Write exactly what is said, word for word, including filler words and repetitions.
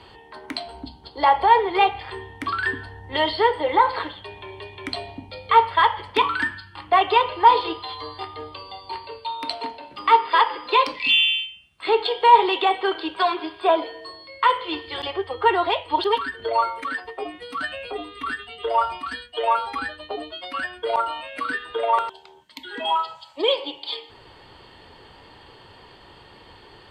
La bonne lettre. Le jeu de l'intrus. Attrape baguette magique. Attrape gâteau. Récupère les gâteaux qui tombent du ciel. Appuie sur les boutons colorés pour jouer. Musique.